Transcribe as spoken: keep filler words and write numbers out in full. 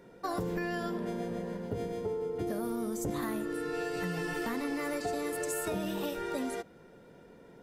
Those tights, I never find another chance to say hey things.